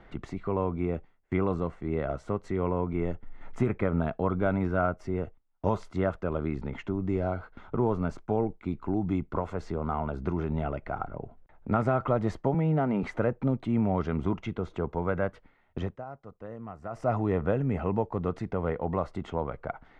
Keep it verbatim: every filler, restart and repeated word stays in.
psychológie, filozofie a sociológie, cirkevné organizácie, hostia v televíznych štúdiách, rôzne spolky, kluby, profesionálne združenia lekárov. Na základe spomínaných stretnutí môžem s určitosťou povedať, že táto téma zasahuje veľmi hlboko do citovej oblasti človeka,